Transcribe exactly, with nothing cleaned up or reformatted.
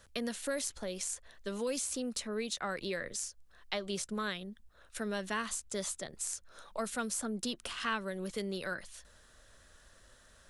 In the first place, the voice seemed to reach our ears, at least mine, from a vast distance, or from some deep cavern within the earth.